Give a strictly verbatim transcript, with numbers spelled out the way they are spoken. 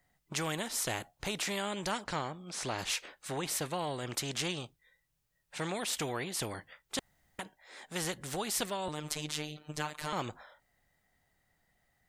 Join us at patreon.com slash voiceofallmtg. For more stories or to visit voice of all m t g dot com.